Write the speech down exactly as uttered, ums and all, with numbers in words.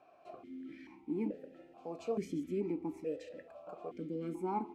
И получилось изделие подсвечник. Какой-то был азарт.